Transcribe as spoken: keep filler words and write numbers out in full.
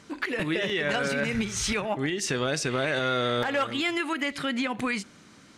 oui, dans euh, une émission. Oui, c'est vrai, c'est vrai. Euh... Alors, rien ne vaut d'être dit en poésie.